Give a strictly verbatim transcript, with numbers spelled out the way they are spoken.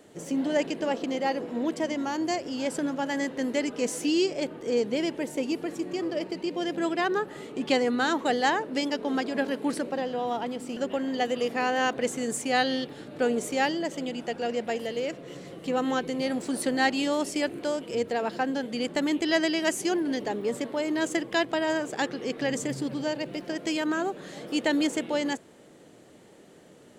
Sin duda que esto va a generar mucha demanda y eso nos va a dar a entender que sí eh, debe seguir persistiendo este tipo de programa y que además ojalá venga con mayores recursos para los años siguientes. Con la delegada presidencial provincial, la señorita Claudia Pailalev, que vamos a tener un funcionario, ¿cierto?, eh, trabajando directamente en la delegación, donde también se pueden acercar para esclarecer sus dudas respecto de este llamado y también se pueden hacer